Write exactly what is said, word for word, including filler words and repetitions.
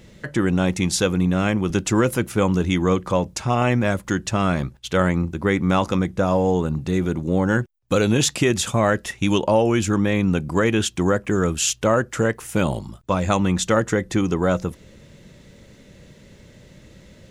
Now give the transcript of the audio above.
In nineteen seventy-nine with a terrific film that he wrote called Time After Time, starring the great Malcolm McDowell and David Warner. But in this kid's heart, he will always remain the greatest director of Star Trek film by helming Star Trek two, The Wrath of